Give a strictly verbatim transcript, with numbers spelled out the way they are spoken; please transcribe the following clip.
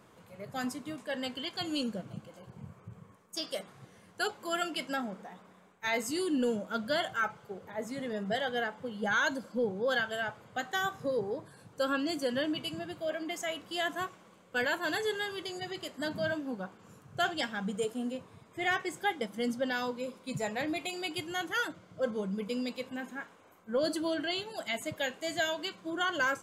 के लिए, कॉन्स्टिट्यूट करने के लिए, कन्वीन करने के लिए, ठीक है। तो कोरम कितना होता है? एज यू नो, अगर आपको एज यू रिमेंबर अगर आपको याद हो और अगर आपको पता हो तो हमने जनरल मीटिंग में भी कोरम डिसाइड किया था, पढ़ा था ना जनरल मीटिंग में भी कितना कोरम होगा। तो अब यहाँ भी देखेंगे, फिर आप इसका डिफरेंस बनाओगे कि जनरल मीटिंग में कितना था और बोर्ड मीटिंग में कितना था। रोज बोल रही हूँ, ऐसे करते जाओगे पूरा लास्ट